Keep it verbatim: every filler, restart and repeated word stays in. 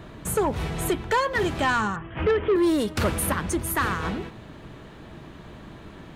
ศุกร์ สิบเก้านาฬิกา ดูทีวีกด สามสิบสาม